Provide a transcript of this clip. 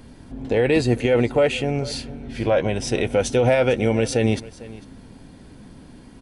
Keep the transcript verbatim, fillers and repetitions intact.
There it is. If you have any questions, if you'd like me to say, if I still have it and you want me to send you